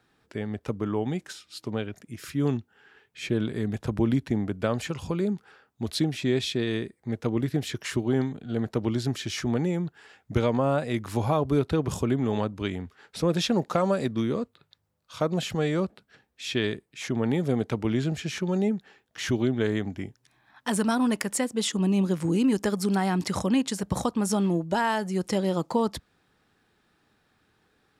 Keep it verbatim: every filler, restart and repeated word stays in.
מטאבולומיקס, זאת אומרת, אפיון של מטאבוליטים בדם של חולים, מוצאים שיש מטאבוליטים שקשורים למטאבוליזם של שומנים, ברמה גבוהה הרבה יותר בחולים לעומת בריאים. זאת אומרת, יש לנו כמה עדויות חד משמעיות, ששומנים ומטאבוליזם של שומנים קשורים ל-איי אם די. אז אמרנו נקצץ בשומנים רבועים, יותר תזונה ים תיכונית, שזה פחות מזון מעובד, יותר ירקות.